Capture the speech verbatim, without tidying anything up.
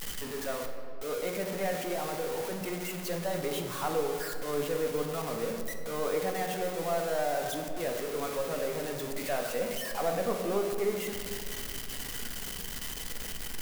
যেতে চাও। তো এক্ষেত্রে আর কি আমাদের ওপেন ক্রিয়েট সিস্টেমটাই বেশি ভালো হিসেবে গণ্য হবে। তো এখানে আসলে তোমার যুক্তি আছে, তোমার কথা এখানে যুক্তিটা আছে। আবার দেখো ক্লোজ ক্রিয়েট